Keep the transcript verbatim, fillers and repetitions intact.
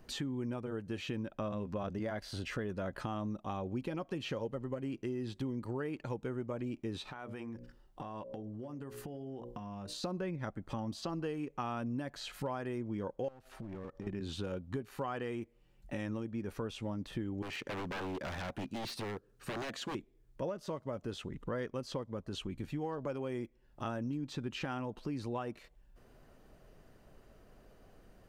to another edition of uh, the Access A Trader dot com uh, weekend update show. Hope everybody is doing great. Hope everybody is having uh, a wonderful uh, Sunday. Happy Palm Sunday. Uh, next Friday we are off. We are. It is uh, Good Friday, and let me be the first one to wish everybody a happy Easter for next week. But let's talk about this week, right? Let's talk about this week. If you are, by the way, uh, new to the channel, please like.